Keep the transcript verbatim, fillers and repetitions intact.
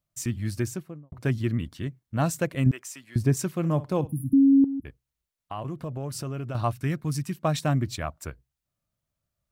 yüzde sıfır nokta yirmi iki, Nasdaq endeksi yüzde sıfır nokta otuz iki. Avrupa borsaları da haftaya pozitif başlangıç yaptı.